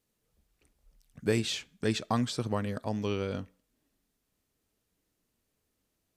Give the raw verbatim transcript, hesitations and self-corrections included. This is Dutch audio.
Wees, wees angstig wanneer anderen